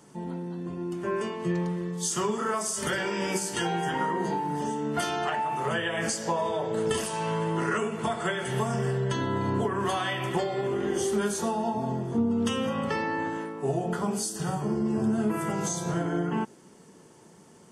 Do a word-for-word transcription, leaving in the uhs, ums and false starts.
Surra svensken till ro, här kan dreja en spak, ropa skeppar, all right boys, let's all. Och Karlstrand från Smö.